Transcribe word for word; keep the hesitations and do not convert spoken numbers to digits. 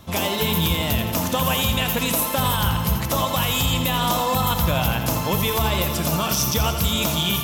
Колени, кто во имя Христа, кто во имя Аллаха убивает, но ждет их